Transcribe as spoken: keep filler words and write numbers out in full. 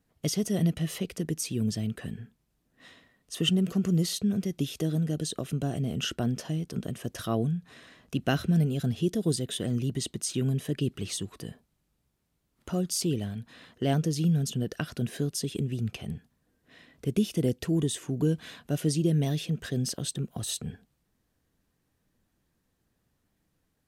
Es hätte eine perfekte Beziehung sein können. Zwischen dem Komponisten und der Dichterin gab es offenbar eine Entspanntheit und ein Vertrauen, die Bachmann in ihren heterosexuellen Liebesbeziehungen vergeblich suchte. Paul Celan lernte sie neunzehnhundertachtundvierzig in Wien kennen. Der Dichter der Todesfuge war für sie der Märchenprinz aus dem Osten.